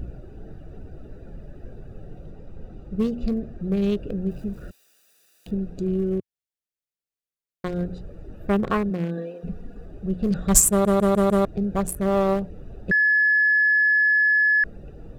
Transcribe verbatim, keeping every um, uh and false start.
We can make and we can, can do from our mind. We can hustle and bustle